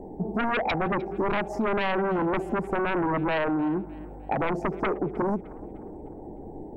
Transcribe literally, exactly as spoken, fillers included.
a vedeš k iracionálnímu, nesmyslnému jednání a dám se chtěl ukrýt